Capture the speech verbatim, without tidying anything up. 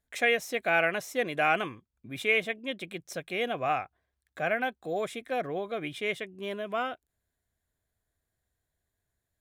क्षयस्य कारणस्य निदानं विशेषज्ञचिकित्सकेन वा कर्णकोशिकरोगविशेषज्ञेन वा